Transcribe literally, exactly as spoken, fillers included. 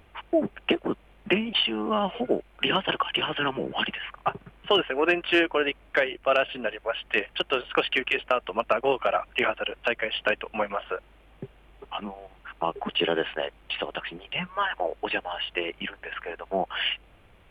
もう結構練習はほぼリハーサルか、リハーサルはもう終わりですか？あ、そうですね、午前中これでいっかいバラシになりまして、ちょっと少し休憩した後また午後からリハーサル再開したいと思います。あのまあ、こちらですね、実は私にねんまえもお邪魔しているんですけれども、